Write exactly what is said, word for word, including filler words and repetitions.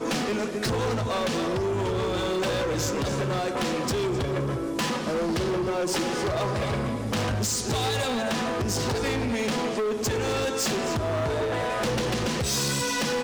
in a corner of the room. There is nothing I can do. I realize it right. The Spider-Man is having me for dinner tonight.